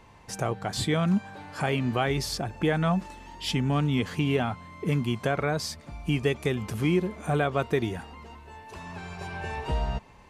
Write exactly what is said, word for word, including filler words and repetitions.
esta ocasión, Chaim Weiss al piano, Shimon Yehia en guitarras y Dekel Dvir a la batería.